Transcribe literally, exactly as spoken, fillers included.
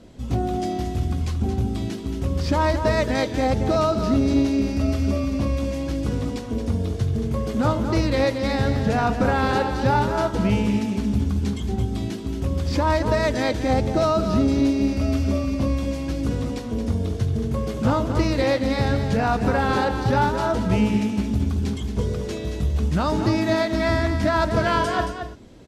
Sai bene che è così, non dire niente, abbracciami. Sai bene che è così, non dire niente, abbracciami. Non dire niente, abbracciami.